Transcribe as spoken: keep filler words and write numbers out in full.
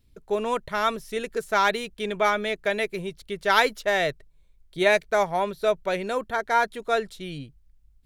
कोनो ठाम सिल्क साड़ी किनबामे कनेक हिचकिचाइत छथि किएक तँ हमसभ पहिनहु ठका चुकल छी।